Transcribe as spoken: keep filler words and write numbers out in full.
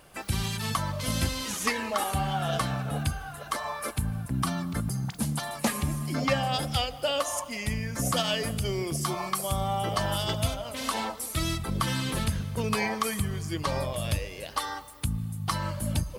Ya atas kisah itu semua Unilu Yuzimoy